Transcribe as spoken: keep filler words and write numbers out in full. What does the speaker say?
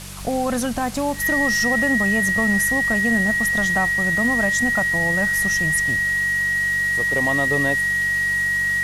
У результаті обстрілу жоден боєць Збройних сил України не постраждав, повідомив речник АТО Олег Сушинський. Зокрема, на Донецьк